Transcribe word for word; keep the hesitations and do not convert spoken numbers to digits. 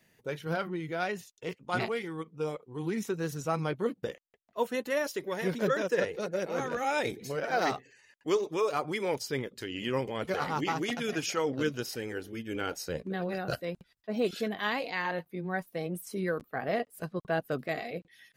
Thanks for having me, you guys. Hey, by the way, the release of this is on my birthday. Oh, fantastic. Well, happy birthday. All right. Yeah. We'll, we'll, uh, we won't sing it to you. You don't want that. We, we do the show with the singers. We do not sing. No, we don't sing. But hey, can I add a few more things to your credits? I hope that's okay.